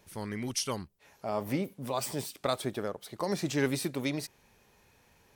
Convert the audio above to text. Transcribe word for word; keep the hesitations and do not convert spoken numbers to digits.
účtom. A vy vlastne pracujete v Európskej komisii, čiže vy si tu vymyslíte